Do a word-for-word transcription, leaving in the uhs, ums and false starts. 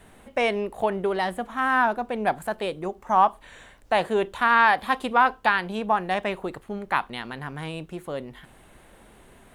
เป็นคนดูแลเสื้อผ้าแล้วก็เป็นแบบสเตจยุคพร็อพแต่คือถ้าถ้าคิดว่าการที่บอลได้ไปคุยกับผู้กำกับเนี่ยมันทำให้พี่เฟิร์น